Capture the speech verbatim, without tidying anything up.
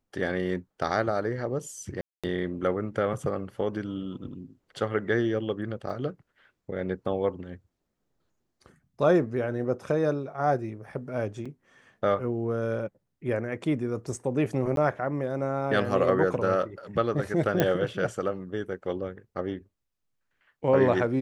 يعني تعال عليها بس، يعني لو انت مثلا فاضي الشهر الجاي يلا بينا تعالى، ويعني تنورنا يعني. طيب يعني بتخيل عادي بحب اجي. اه. ويعني اكيد اذا بتستضيفني هناك عمي انا يا نهار يعني ابيض، بكره ده باجي. بلدك التانية يا باشا، يا سلام، بيتك والله حبيبي. والله طيب. حبيبي.